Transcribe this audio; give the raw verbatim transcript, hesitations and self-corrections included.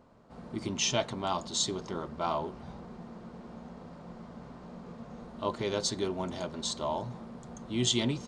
You can check them out to see what they're about. Okay, that's a good one to have installed. Usually anything